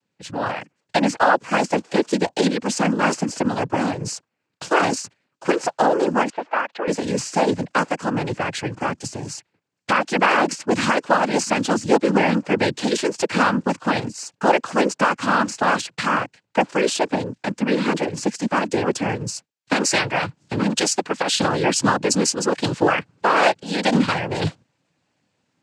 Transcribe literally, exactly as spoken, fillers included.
Four, and is all plastic fifty to eighty percent less than similar brands. Plus, Quince only works for factories that use safe and ethical manufacturing practices. Pack your bags with high-quality essentials you'll be wearing for vacations to come with Quince. Go to quince.com slash pack for free shipping and three hundred sixty-five day returns. I'm Sandra, and I'm just the professional your small business was looking for, but you didn't hire me.